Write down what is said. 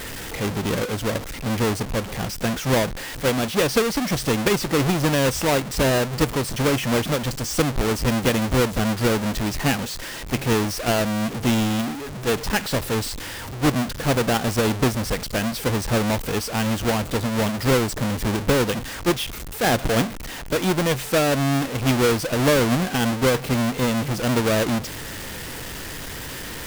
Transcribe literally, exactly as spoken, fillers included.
K-Video as well. Enjoys the podcast. Thanks, Rob, very much. Yeah, so it's interesting. Basically, he's in a slight uh, difficult situation where it's not just as simple as him getting broadband drilled into his house, because um, the the tax office wouldn't cover that as a business expense for his home office, and his wife doesn't want drills coming through the building, which, fair point. But even if um, he was alone and working in his underwear, eat